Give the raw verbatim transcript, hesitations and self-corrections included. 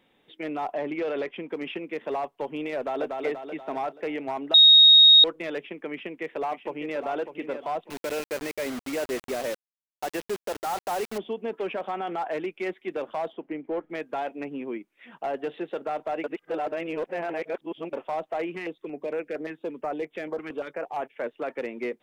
इसमें नाअहली और election commission के खिलाफ तौहीन अदालत की समाअत का ये मामला कोर्ट ने इलेक्शन कमीशन के खिलाफ तौहीन अदालत की दरख्वास्त मुकर्रर करने का इंदिया दे दिया है। जस्टिस सरदार तारिक मसूद ने तोशाखाना नाअहली केस की दरख्वास्त सुप्रीम कोर्ट में दायर नहीं हुई। जस्टिस सरदार तारिक नहीं होते हैं, दरख्वास्त आई है, इसको मुकर्रर करने से मुतालिक चैम्बर में जाकर आज फैसला करेंगे।